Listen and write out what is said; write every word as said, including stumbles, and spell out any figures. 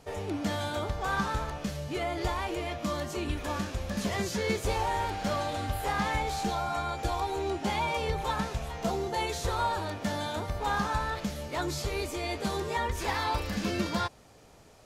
的话越来越国际化，全世界都在说东北话，东北说的话让世界都鸟叫。